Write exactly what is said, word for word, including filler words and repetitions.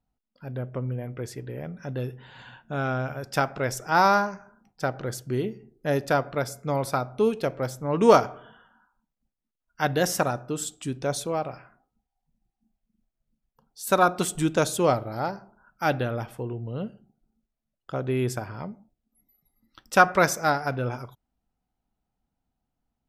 Ada pemilihan presiden, ada uh, capres A, capres B, eh capres nol satu, capres nol dua. Ada seratus juta suara. seratus juta suara adalah volume kalau di saham. Capres A adalah